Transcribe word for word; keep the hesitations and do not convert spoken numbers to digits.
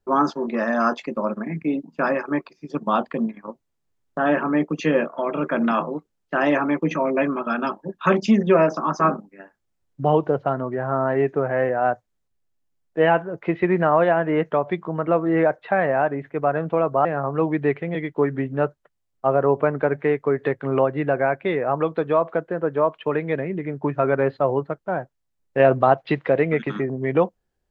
Advance हो गया है आज के दौर में कि चाहे हमें किसी से बात करनी हो, चाहे हमें कुछ ऑर्डर करना हो, चाहे हमें कुछ ऑनलाइन मंगाना हो, हर चीज़ जो है आसान हो गया है। बहुत आसान हो गया, हाँ ये तो है यार। तो यार किसी दिन आओ यार, ये टॉपिक को मतलब ये अच्छा है यार, इसके बारे में थोड़ा बात है। हम लोग भी देखेंगे कि कोई बिजनेस अगर ओपन करके कोई टेक्नोलॉजी लगा के, हम लोग तो जॉब करते हैं तो जॉब छोड़ेंगे नहीं, लेकिन कुछ अगर ऐसा हो सकता है तो यार बातचीत करेंगे, किसी दिन मिलो।